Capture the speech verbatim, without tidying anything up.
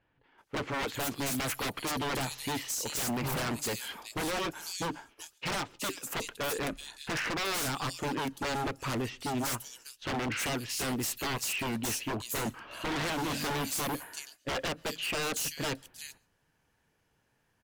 för att få svenskt medborgarskap, då är det rasist och främlingsfientlig. Hon har hon kraftigt fått äh, försvara att hon utnämnde Palestina som en självständig stat tjugo fjorton. Hon hänvisar till äh, öppet köp